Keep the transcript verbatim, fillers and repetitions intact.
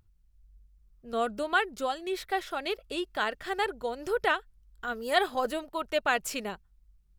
নর্দমার জল নিষ্কাশনের এই কারখানার গন্ধটা আমি আর হজম করতে পারছি না।